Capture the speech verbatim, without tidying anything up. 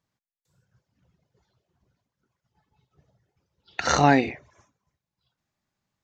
drei